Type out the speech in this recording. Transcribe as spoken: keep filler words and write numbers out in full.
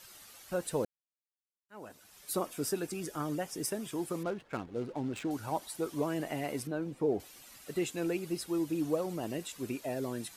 per toilet. However, such facilities are less essential for most travellers on the short hops that Ryanair is known for. Additionally, this will be well managed, with the airline's